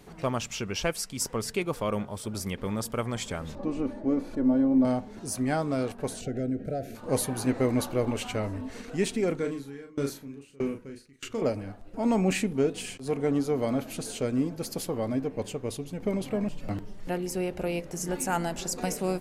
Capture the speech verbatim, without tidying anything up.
Tomasz Przybyszewski z Polskiego Forum Osób z Niepełnosprawnościami. Duży wpływ mają na zmianę w postrzeganiu praw osób z niepełnosprawnościami. Jeśli organizujemy z funduszy europejskich szkolenia, ono musi być zorganizowane w przestrzeni dostosowanej do potrzeb osób z niepełnosprawnościami. Realizuję projekty zlecane przez Państwowy